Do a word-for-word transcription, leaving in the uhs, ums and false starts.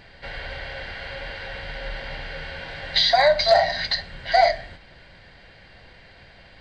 Sharp left, then.